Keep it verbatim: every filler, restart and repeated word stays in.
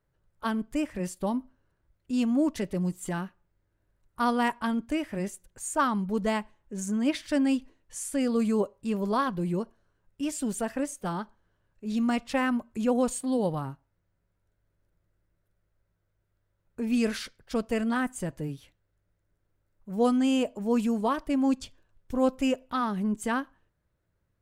Антихристом і мучитимуться. Але Антихрист сам буде знищений силою і владою Ісуса Христа й мечем Його слова. Вірш чотирнадцятий. Вони воюватимуть проти Агнця